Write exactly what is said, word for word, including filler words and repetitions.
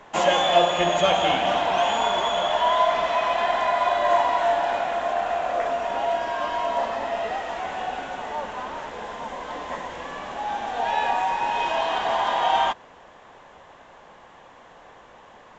of Kentucky.